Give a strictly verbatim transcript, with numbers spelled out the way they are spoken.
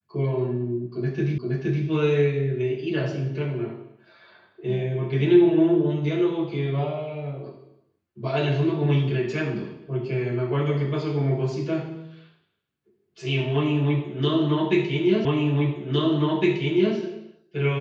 con, con este, ti- con este tipo de, de iras internas. Eh, porque tiene como un diálogo que va, va en el fondo como increciendo. Porque me acuerdo que pasa como cositas, sí, muy, muy, no, no pequeñas, muy, muy, no, no pequeñas, pero